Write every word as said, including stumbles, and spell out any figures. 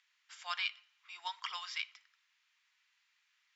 For it, we won't close it.